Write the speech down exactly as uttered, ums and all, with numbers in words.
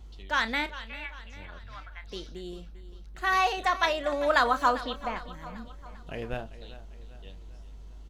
ก่อนหน้าติดีใครจะไปรู้ล่ะว่าเขาคิดแบบนั้นไปซะ